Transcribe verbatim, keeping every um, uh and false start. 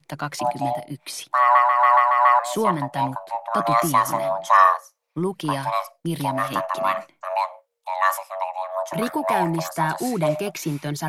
kaksituhattakaksikymmentäyksi. Suomentanut Tatu Tiainen. Lukija Mirjami Heikkinen. Riku käynnistää uuden keksintönsä